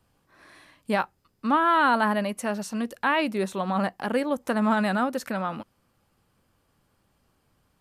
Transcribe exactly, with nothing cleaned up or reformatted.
Ja mä lähden itse asiassa nyt äitiyslomalle rilluttelemaan ja nautiskelemaan mun